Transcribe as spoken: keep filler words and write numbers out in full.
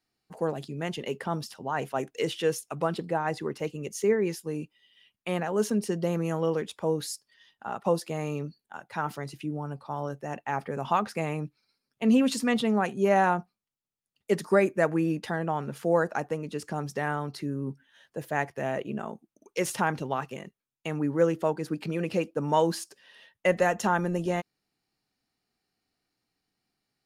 course, like you mentioned, it comes to life. Like, it's just a bunch of guys who are taking it seriously. And I listened to Damian Lillard's post uh, post game uh, conference, if you want to call it that, after the Hawks game, and he was just mentioning, like, yeah, it's great that we turn it on the fourth. I think it just comes down to the fact that, you know, it's time to lock in, and we really focus. We communicate the most at that time in the game.